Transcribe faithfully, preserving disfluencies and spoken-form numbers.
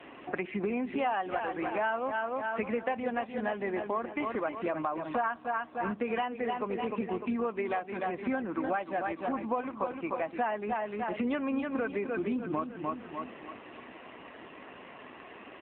Presidencia Álvaro Delgado, Secretario Nacional de Deportes Sebastián Bauzá, integrante del Comité Ejecutivo de la Asociación Uruguaya de Fútbol Jorge Casales, el señor Ministro de Turismo,